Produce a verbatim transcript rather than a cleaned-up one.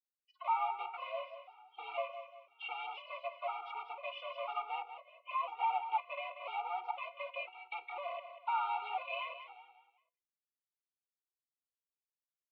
All because he has changed his approach with officials a little bit. Has that affected him? I was thinking it could. On the other hand,